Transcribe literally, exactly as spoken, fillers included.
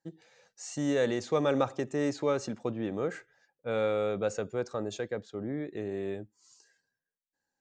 Si elle est soit mal marketée, soit si le produit est moche, heu, bah, ça peut être un échec absolu et